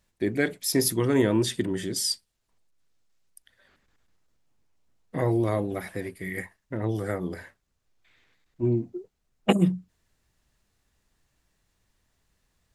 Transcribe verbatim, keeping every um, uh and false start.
Dediler ki biz senin sigortana yanlış girmişiz. Allah Allah dedik Ege. Allah Allah.